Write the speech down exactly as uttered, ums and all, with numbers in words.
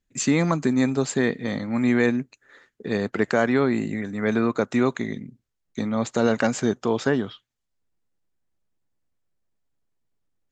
siguen manteniéndose en un nivel eh, precario y el nivel educativo que, que no está al alcance de todos ellos.